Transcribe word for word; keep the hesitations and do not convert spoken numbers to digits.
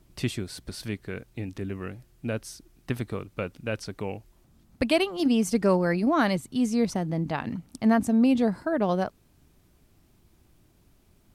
tissue specific uh, in delivery. That's difficult, but that's a goal. But getting E Vs to go where you want is easier said than done. And that's a major hurdle that